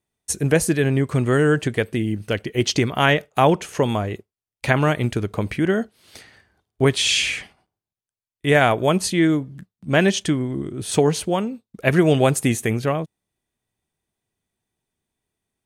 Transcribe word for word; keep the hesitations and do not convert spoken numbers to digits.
invested in a new converter to get the like the H D M I out from my camera into the computer, which, yeah, once you manage to source one, everyone wants these things out.